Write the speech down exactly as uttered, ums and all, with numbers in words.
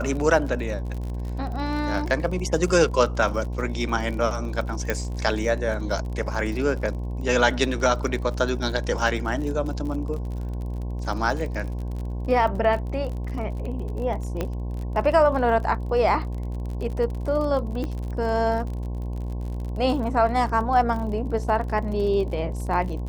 hiburan tadi ya. Ya kan kami bisa juga ke kota buat pergi main doang, kadang sekali aja, nggak tiap hari juga kan. Ya lagian juga aku di kota juga nggak tiap hari main juga sama temanku, sama aja kan. Ya berarti kayak iya sih. Tapi kalau menurut aku ya itu tuh lebih ke nih misalnya kamu emang dibesarkan di desa gitu,